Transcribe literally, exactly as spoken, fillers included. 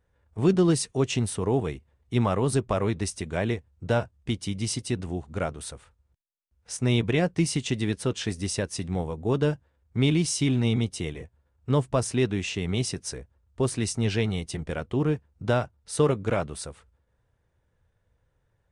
выдалась очень суровой, и морозы порой достигали до пятидесяти двух градусов. С ноября тысяча девятьсот шестьдесят седьмого года мели сильные метели, но в последующие месяцы, после снижения температуры до сорока градусов,